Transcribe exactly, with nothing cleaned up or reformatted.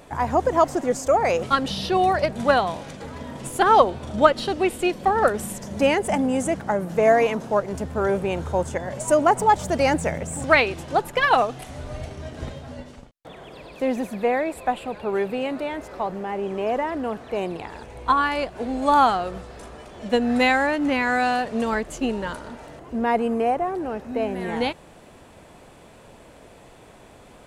I hope it helps with your story. I'm sure it will. So, what should we see first? Dance and music are very important to Peruvian culture, so let's watch the dancers. Great, let's go. There's this very special Peruvian dance called Marinera Norteña. I love the Marinera Norteña. Marinera Norteña. Marine